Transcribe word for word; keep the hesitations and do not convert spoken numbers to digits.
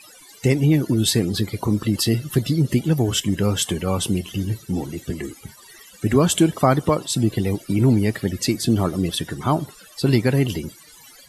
Den her udsendelse kan kun blive til, fordi en del af vores lyttere støtter os med et lille månedligt beløb. Vil du også støtte Kvartibold, så vi kan lave endnu mere kvalitetsindhold om F C København, så ligger der et link